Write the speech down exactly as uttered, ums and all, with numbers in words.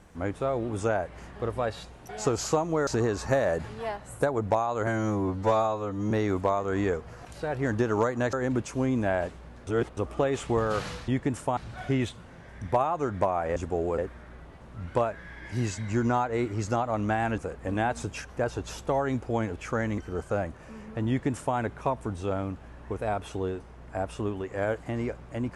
Mozart, what was that? But if I, yeah. so somewhere to his head, yes. that would bother him, it would bother me, it would bother you. Sat here and did it right next, in between that, there's a place where you can find, he's bothered by it, with it, but he's, you're not, a, he's not unmanaged it. And that's a, that's a starting point of training for the thing. Mm-hmm. And you can find a comfort zone with absolute, absolutely any, any